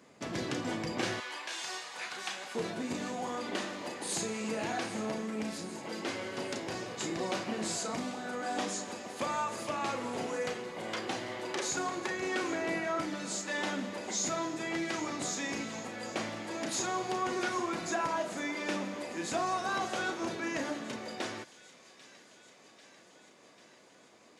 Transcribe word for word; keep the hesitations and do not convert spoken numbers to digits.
Would be the one to say you have no reason to want me somewhere else, far, far away. Someday you may understand, someday you will see. Someone who would die for you is all I've ever been.